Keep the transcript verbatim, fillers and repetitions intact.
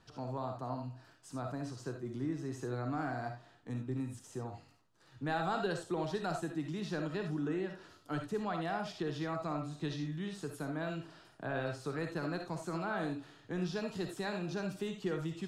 qu'on va entendre ce matin sur cette église et c'est vraiment euh, une bénédiction. Mais avant de se plonger dans cette église, j'aimerais vous lire un témoignage que j'ai entendu, que j'ai lu cette semaine euh, sur Internet concernant une, une jeune chrétienne, une jeune fille qui a vécu